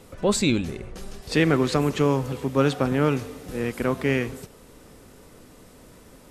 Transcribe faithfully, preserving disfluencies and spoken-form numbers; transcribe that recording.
posible. Sí, me gusta mucho el fútbol español. Eh, creo que